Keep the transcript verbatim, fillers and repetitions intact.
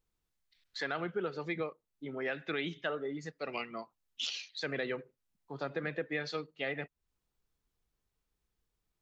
Suena muy filosófico y muy altruista lo que dices, pero man, no. O sea, mira, yo constantemente pienso que hay